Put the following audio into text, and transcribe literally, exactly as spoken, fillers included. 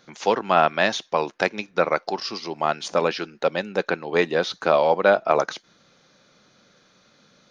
Informe emès pel tècnic de recursos humans de l'Ajuntament de Canovelles que obre a l'expedient.